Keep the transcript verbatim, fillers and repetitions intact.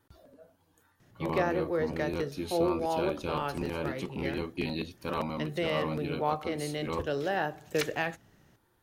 You got it where it's got this whole wall of closets right here. And then when you walk in and then to the left, there's actually